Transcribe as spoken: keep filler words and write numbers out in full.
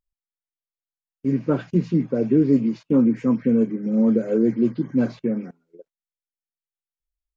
Il participe à deux éditions du championnat du monde avec l'équipe nationale.